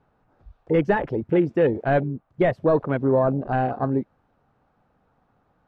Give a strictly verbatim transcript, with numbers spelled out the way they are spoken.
Exactly, please do. Um, yes, welcome everyone. Uh, I'm Luke.